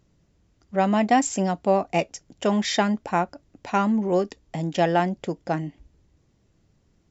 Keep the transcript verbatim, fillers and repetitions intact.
Ramada Singapore at Zhongshan Park Palm Road and Jalan Tukang